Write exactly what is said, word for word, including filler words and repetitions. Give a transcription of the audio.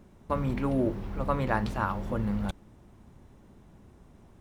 ก็มีลูกแล้วก็มีหลานสาวคนหนึ่งครับ